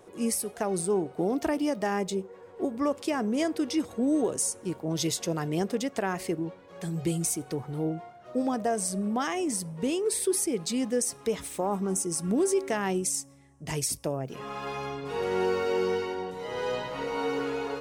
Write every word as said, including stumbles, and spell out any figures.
Isso causou contrariedade, o bloqueamento de ruas e congestionamento de tráfego. Também se tornou uma das mais bem-sucedidas performances musicais da história.